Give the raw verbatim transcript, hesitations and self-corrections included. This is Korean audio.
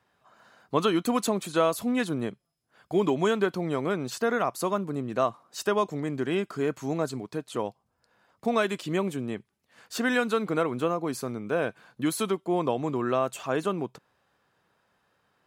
먼저 유튜브 청취자 송예준님. 고 노무현 대통령은 시대를 앞서간 분입니다. 시대와 국민들이 그에 부응하지 못했죠. 콩아이디 김영준님. 십일 년 전 그날 운전하고 있었는데 뉴스 듣고 너무 놀라 좌회전 못